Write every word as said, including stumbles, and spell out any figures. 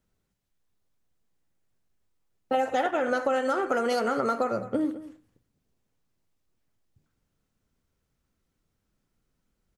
Pero claro, pero no me acuerdo el nombre, por lo menos digo, no, no me acuerdo.